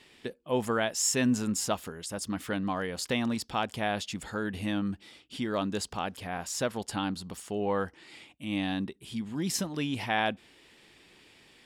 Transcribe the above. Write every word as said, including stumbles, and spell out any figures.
over at Sins and Suffers. That's my friend Mario Stanley's podcast. You've heard him here on this podcast several times before, and he recently had